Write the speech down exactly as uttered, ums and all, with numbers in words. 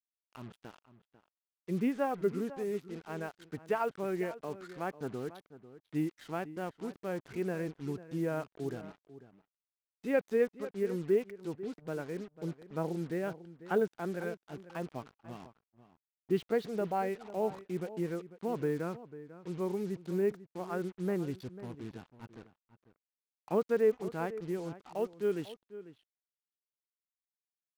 am Start. In dieser begrüße ich in einer Spezialfolge auf Schweizerdeutsch die Schweizer Fußballtrainerin Lucia Odermatt. Sie erzählt von ihrem Weg zur Fußballerin und warum der alles andere als einfach war. Wir sprechen dabei auch über ihre Vorbilder und warum sie zunächst vor allem männliche Vorbilder hatte. Außerdem unterhalten wir uns ausführlich